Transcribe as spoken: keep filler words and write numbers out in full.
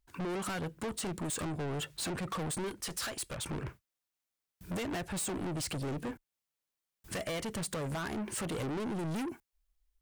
målrettet botilbudsområdet, som kan koges ned til tre spørgsmål. Hvem er personen, vi skal hjælpe? Hvad er det, der står i vejen for det almindelige liv?